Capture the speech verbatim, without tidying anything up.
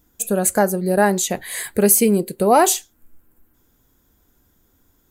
что рассказывали раньше про синий татуаж.